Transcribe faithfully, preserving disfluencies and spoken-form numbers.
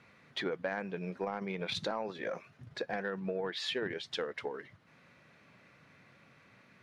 to abandon glammy nostalgia to enter more serious territory.